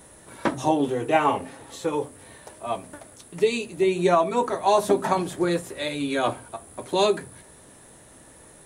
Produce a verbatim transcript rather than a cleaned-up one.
holder down. So um, the, the uh, milker also comes with a, uh, a plug